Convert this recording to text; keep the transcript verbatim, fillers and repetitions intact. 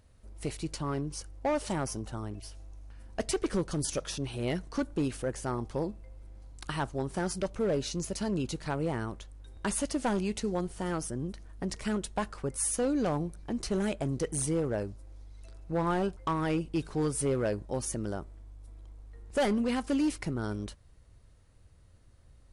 fifty times or a thousand times. A typical construction here could be, for example, I have one thousand operations that I need to carry out. I set a value to one thousand and count backwards so long until I end at zero, while I equals zero or similar. Then we have the leave command.